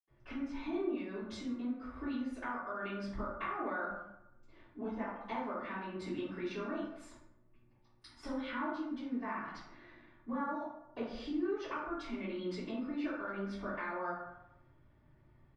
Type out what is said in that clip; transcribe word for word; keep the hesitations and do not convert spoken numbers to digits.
continue to increase our earnings per hour without ever having to increase your rates. So how do you do that? Well, a huge opportunity to increase your earnings per hour